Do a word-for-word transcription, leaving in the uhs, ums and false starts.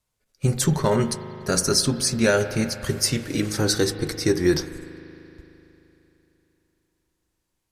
Hinzu kommt, dass das Subsidiaritätsprinzip ebenfalls respektiert wird.